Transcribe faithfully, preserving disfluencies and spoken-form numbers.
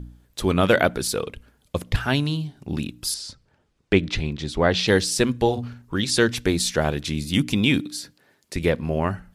to another episode of Tiny Leaps, Big Changes, where I share simple, research-based strategies you can use to get more